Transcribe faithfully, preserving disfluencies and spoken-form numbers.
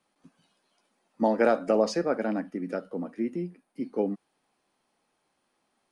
Malgrat de la seva gran activitat com a crític i com